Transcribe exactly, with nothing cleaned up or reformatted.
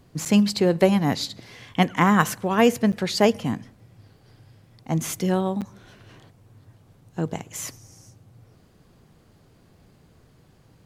seems to have vanished, and ask why he's been forsaken, and still obeys.